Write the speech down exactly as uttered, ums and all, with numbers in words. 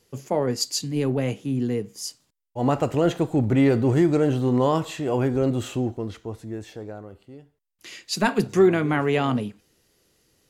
the forests near where he lives. A Mata Atlântica cobria do Rio Grande do Norte ao Rio Grande do Sul quando os portugueses chegaram aqui. So that was Bruno Mariani.